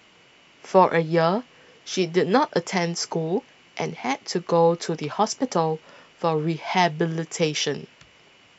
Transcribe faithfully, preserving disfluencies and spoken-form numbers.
For a year she did not attend school and had to go to the hospital for rehabilitation